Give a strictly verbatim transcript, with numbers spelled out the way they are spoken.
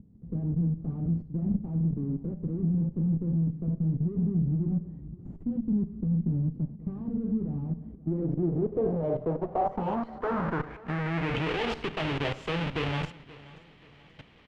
resultados já em fase beta três mostrando que as medicações reduziram significantemente a carga viral e as visitas médicas do paciente, tanto no nível de hospitalização, internação,